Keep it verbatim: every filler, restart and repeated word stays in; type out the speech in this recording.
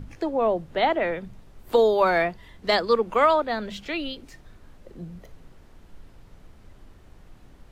the world better for that little girl down the street.